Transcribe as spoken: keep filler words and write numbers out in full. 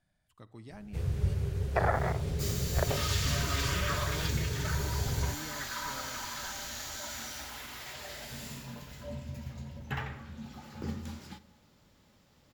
Του Κακογιάννη